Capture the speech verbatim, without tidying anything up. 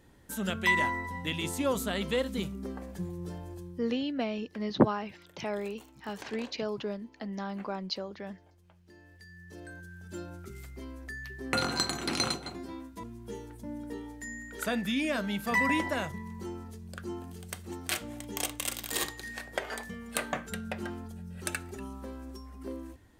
Es una pera, deliciosa y verde. Lee May and his wife, Terry, have three children and nine grandchildren. Sandía, mi favorita.